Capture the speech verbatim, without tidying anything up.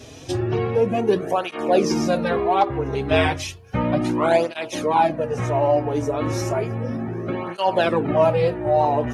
They've ended funny places and they're awkwardly matched. I try and I try, but it's always unsightly. No matter what, it all